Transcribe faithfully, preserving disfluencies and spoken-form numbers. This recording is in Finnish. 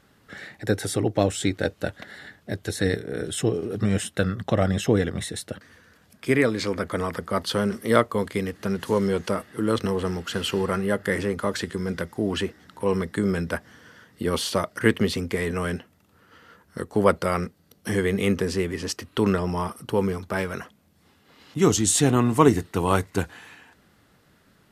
Että tässä on lupaus siitä, että, että se myös tämän Koranin suojelemisesta. Kirjalliselta kannalta katsoen Jaakko on kiinnittänyt huomiota ylösnousemuksen suuran jakeisiin kaksikymmentäkuusi kolmekymmentä, jossa rytmisin keinoin kuvataan hyvin intensiivisesti tunnelmaa tuomion päivänä. Joo, siis sehän on valitettavaa, että